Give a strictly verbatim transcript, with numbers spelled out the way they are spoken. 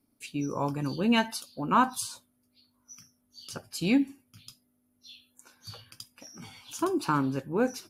if you are going to wing it or not. It's up to you. Okay. Sometimes it works